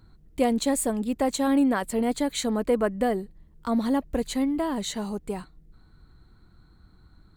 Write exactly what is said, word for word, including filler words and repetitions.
त्यांच्या संगीताच्या आणि नाचण्याच्या क्षमतेबद्दल आम्हाला प्रचंड आशा होत्या.